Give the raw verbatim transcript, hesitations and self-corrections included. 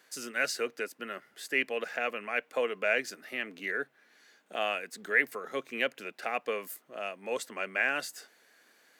This is an S-hook that's been a staple to have in my powder bags and ham gear. Uh, it's great for hooking up to the top of uh, most of my mast.